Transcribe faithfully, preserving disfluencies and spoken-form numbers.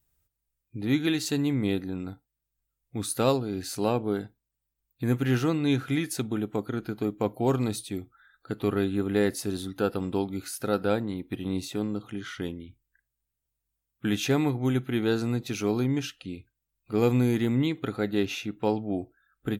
Двигались они медленно, усталые и слабые, и напряженные их лица были покрыты той покорностью, которая является результатом долгих страданий и перенесенных лишений. К плечам их были привязаны тяжелые мешки, головные ремни, проходящие по лбу,